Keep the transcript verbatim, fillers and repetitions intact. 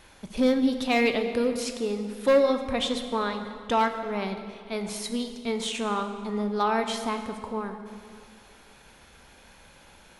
With him he carried a goat skin full of precious wine, dark red, and sweet and strong, and a large sack of corn.